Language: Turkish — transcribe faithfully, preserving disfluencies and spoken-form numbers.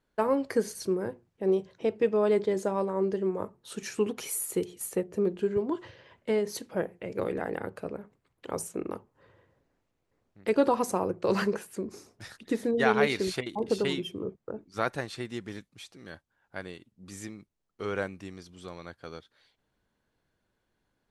Dan kısmı, yani hep bir böyle cezalandırma, suçluluk hissi hissetme durumu e, süper ego ile alakalı aslında. Hı. Ego daha sağlıklı olan kısım. İkisinin Ya hayır birleşimi. şey Ortada şey buluşması. zaten şey diye belirtmiştim ya. Hani bizim öğrendiğimiz bu zamana kadar